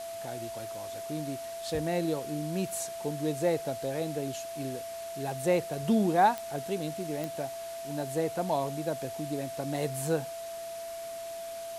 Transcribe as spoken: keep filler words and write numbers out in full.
carichi qualcosa. Quindi se è meglio il mix con due Z per rendere il, il, la Z dura, altrimenti diventa una Z morbida, per cui diventa mezz.